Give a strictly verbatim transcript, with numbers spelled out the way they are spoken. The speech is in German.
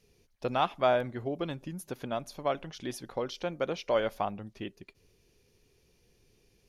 Danach war er im gehobenen Dienst der Finanzverwaltung Schleswig-Holstein bei der Steuerfahndung tätig.